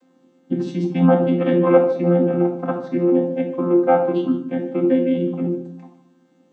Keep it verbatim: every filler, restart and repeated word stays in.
Il sistema di regolazione della trazione è collocato sul tetto dei veicoli.